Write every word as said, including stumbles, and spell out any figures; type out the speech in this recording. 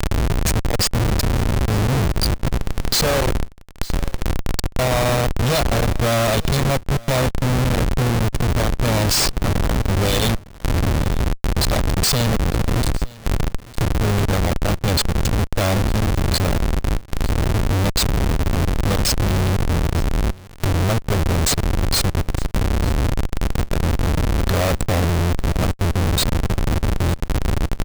So, uh, yeah, uh, I came up with that podcast way. Stop saying it.